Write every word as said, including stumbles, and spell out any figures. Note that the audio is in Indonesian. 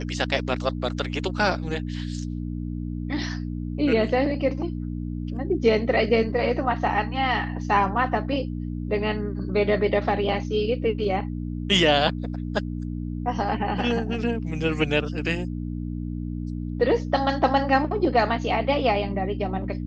bisa kayak barter-barter gitu Kak. Iya, saya pikirnya nanti jentrek-jentrek itu masakannya sama tapi dengan beda-beda variasi gitu ya. Iya, bener-bener. Terus teman-teman kamu juga masih ada ya yang dari zaman kecil?